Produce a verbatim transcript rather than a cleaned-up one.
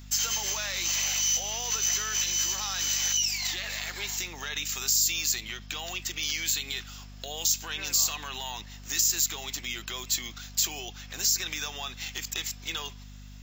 them away, all the dirt and grime. Get everything ready for the season. You're going to be using it all spring and summer long. This is going to be your go-to tool, and this is going to be the one, if, if you know,